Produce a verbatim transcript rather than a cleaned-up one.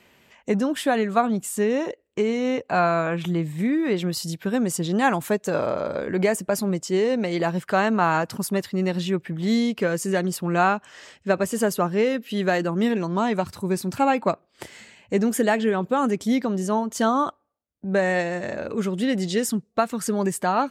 Et donc, je suis allée le voir mixer et euh, je l'ai vu et je me suis dit, purée, mais c'est génial. En fait, euh, le gars, c'est pas son métier, mais il arrive quand même à transmettre une énergie au public. Euh, ses amis sont là. Il va passer sa soirée, puis il va aller dormir et le lendemain, il va retrouver son travail, quoi. Et donc, c'est là que j'ai eu un peu un déclic en me disant, tiens, ben, aujourd'hui, les D Js sont pas forcément des stars.